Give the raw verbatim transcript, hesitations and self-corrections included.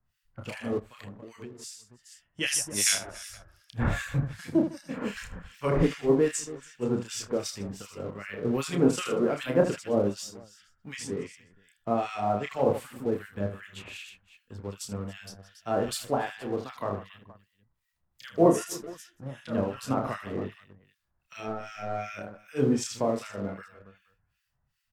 Have the whole fucking orbits. Yes. Yeah. Fucking Orbits was a disgusting soda, right? It wasn't even a soda. I mean, I guess it was. Let me see. Uh, they call it a flavored beverage, is what it's known as. Uh, it was flat. It was not carbonated. Orbits. No, it's not carbonated. Uh, at least as far as I remember.